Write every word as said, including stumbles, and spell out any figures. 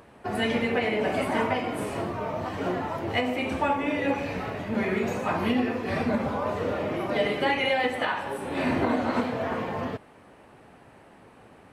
Ne vous inquiétez pas, il y a des paquets de répètes. Elle fait trois murs. Oui, oui, trois murs. Il y a des tags et des restarts.